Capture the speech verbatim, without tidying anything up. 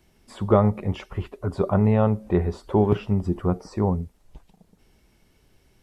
Zugang entspricht also annähernd der historischen Situation.